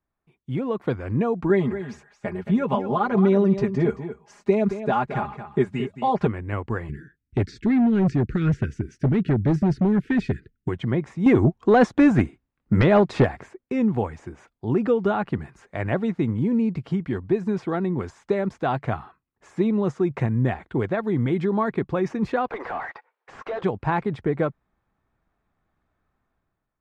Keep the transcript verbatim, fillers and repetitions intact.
You look for the no-brainers, and if you have a lot of mailing to do, Stamps dot com is the ultimate no-brainer. It streamlines your processes to make your business more efficient, which makes you less busy. Mail checks, invoices, legal documents, and everything you need to keep your business running with Stamps dot com. Seamlessly connect with every major marketplace and shopping cart. Schedule package pickup